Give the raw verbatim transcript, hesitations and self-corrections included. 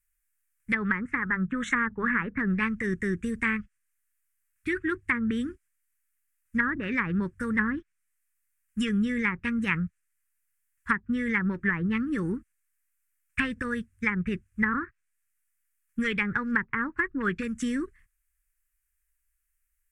Đầu mãng xà bằng chu sa của hải thần đang từ từ tiêu tan. Trước lúc tan biến, nó để lại một câu nói. Dường như là căn dặn, hoặc như là một loại nhắn nhủ. Thay tôi, làm thịt nó. Người đàn ông mặc áo khoác ngồi trên chiếu.